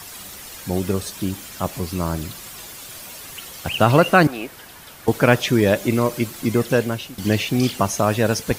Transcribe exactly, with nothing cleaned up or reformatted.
moudrosti a poznání. A tahle ta nit pokračuje i, no, i, i do té naší dnešní pasáže, respektive